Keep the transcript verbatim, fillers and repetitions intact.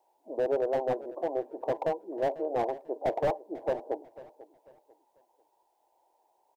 bere belaunaldiko Mexikoko idazle nagusietakoa izan zen.